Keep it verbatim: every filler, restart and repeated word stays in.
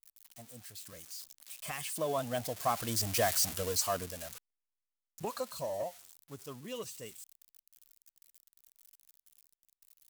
and interest rates. Cash flow on rental properties in Jacksonville is harder than ever. Book a call with the real estate